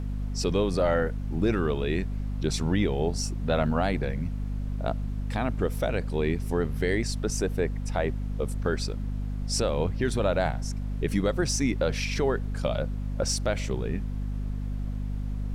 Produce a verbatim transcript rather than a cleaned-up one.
So those are literally just reels that I'm writing uh, kind of prophetically for a very specific type of person. So here's what I'd ask. If you ever see a shortcut, especially,